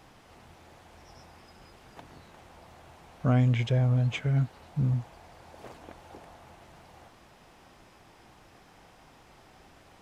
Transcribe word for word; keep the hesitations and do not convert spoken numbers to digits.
Range damage, yeah. Hmm.